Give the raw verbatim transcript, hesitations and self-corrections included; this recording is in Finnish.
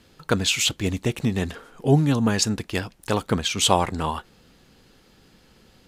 Telakkamessussa pieni tekninen ongelma ja sen takia telakkamessu saarnaa